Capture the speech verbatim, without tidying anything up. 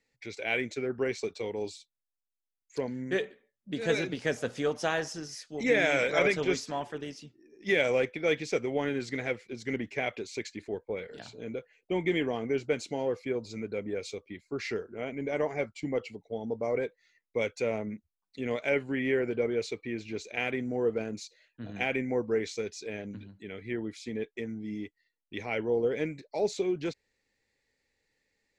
just adding to their bracelet totals from it, because uh, it, because the field sizes will yeah, be relatively I think just, small for these. Yeah, like like you said, the one is going to have is going to be capped at sixty-four players. Yeah. And uh, don't get me wrong, there's been smaller fields in the W S O P for sure. And I don't have too much of a qualm about it, but um, you know, every year the W S O P is just adding more events, mm-hmm. adding more bracelets, and mm-hmm. you know, here we've seen it in the the high roller, and also just